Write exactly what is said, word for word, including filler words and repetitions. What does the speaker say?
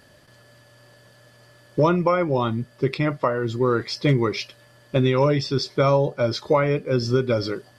One by one, the campfires were extinguished, and the oasis fell as quiet as the desert.